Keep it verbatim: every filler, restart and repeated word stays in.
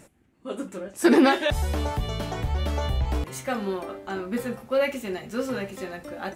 わざとらしいそれなしかもあの別にここだけじゃない、ゾゾだけじゃなくあっ